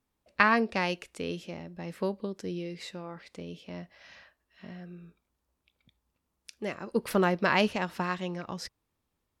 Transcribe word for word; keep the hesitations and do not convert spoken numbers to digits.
aankijk tegen bijvoorbeeld de jeugdzorg, tegen um, nou ja, ook vanuit mijn eigen ervaringen als